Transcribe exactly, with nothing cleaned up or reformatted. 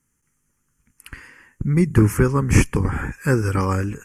Mi d-tufiḍ amecṭuḥ adṛɣal